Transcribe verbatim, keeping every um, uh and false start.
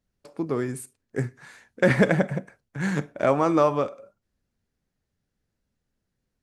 por dois. É uma nova.